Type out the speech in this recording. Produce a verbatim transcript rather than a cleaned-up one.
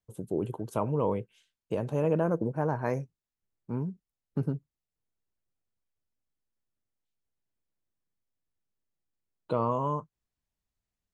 phục vụ cho cuộc sống rồi, thì anh thấy cái đó nó cũng khá là hay. Ừ. Có.